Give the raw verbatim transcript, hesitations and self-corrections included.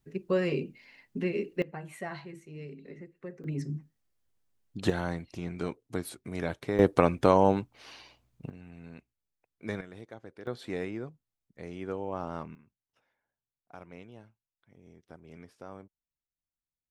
tipo de, de, de paisajes y de ese tipo de turismo. Ya entiendo. Pues mira que de pronto mm, en el eje cafetero sí he ido. He ido a mm, Armenia. Eh, también he estado en